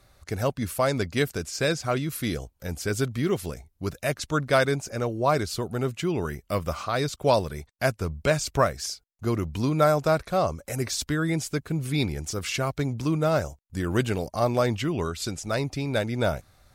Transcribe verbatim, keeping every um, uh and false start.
can help you find the gift that says how you feel and says it beautifully, with expert guidance and a wide assortment of jewelry of the highest quality at the best price. Go to Blue Nile dot com and experience the convenience of shopping Blue Nile, the original online jeweler since nineteen ninety-nine.